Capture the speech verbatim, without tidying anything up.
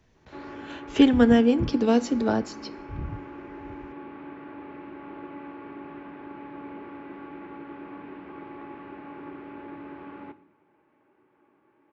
фильмы новинки двадцать двадцать